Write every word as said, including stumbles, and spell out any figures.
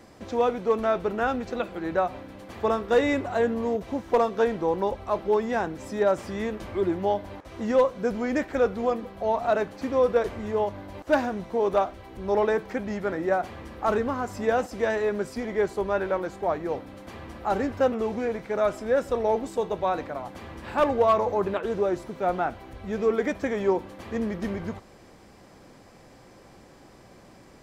jawaabi doonaa barnaamij la xidhiidha falanqayn aynu ku falanqayn doono aqoon-yahan siyaasiyiin culimo iyo dadweyne kala duwan oo aragtidooda iyo fahamkooda nololeed ka dhiibanaya arrimaha siyaasiga ah ee masiiriga ee Soomaaliland la isku hayo arrintan loogu heli karaa sideese loogu soo dabaali karaa xal waaro oo dhinacyadu ay isku fahmaan iyadoo laga tagayo in midi midi